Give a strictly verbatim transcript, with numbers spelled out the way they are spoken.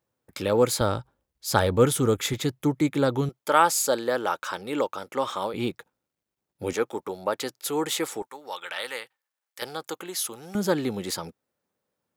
फाटल्या वर्सा सायबर सुरक्षेचे तूटीक लागून त्रास जाल्ल्या लाखांनी लोकांतलो हांव एक. म्हज्या कुटुंबाचे चडशे फोटो वगडायले तेन्ना तकली सुन्न जाल्ली म्हजी सामकी.